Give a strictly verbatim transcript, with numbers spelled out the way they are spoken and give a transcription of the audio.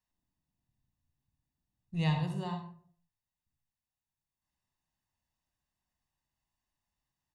两个字啊。